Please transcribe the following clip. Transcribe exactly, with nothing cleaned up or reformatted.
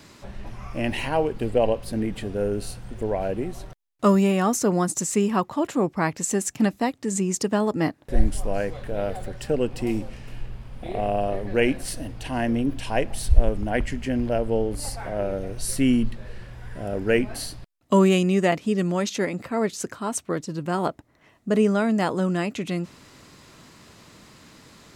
and how it develops in each of those varieties. Oye also wants to see how cultural practices can affect disease development. Things like uh, fertility uh, rates and timing, types of nitrogen levels, uh, seed uh, rates. Oye knew that heat and moisture encouraged Cercospora to develop, but he learned that low nitrogen